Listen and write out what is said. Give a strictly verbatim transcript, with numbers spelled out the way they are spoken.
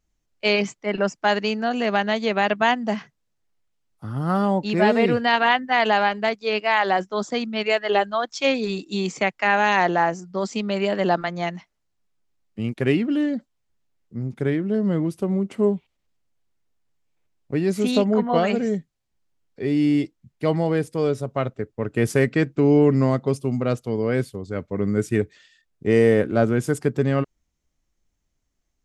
Este, los padrinos le van a llevar banda Ah, ok. y va a haber una banda. La banda llega a las doce y media de la noche y, y se acaba a las dos y media de la mañana. Increíble, increíble, me gusta mucho. Oye, eso está Sí, muy ¿cómo ves? padre. ¿Y cómo ves toda esa parte? Porque sé que tú no acostumbras todo eso, o sea, por un decir, eh, las veces que he tenido